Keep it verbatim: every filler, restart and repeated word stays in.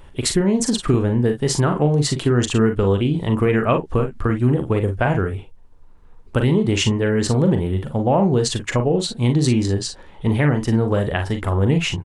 Experience has proven that this not only secures durability and greater output per unit weight of battery, but in addition there is eliminated a long list of troubles and diseases inherent in the lead-acid combination.